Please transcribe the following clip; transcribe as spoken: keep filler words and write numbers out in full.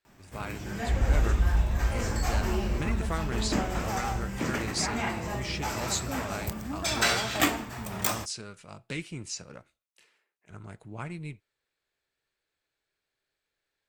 with vitamins, whatever. And uh, many of the farmers around our area said we should also buy uh, large amounts of uh, baking soda. And I'm like, why do you need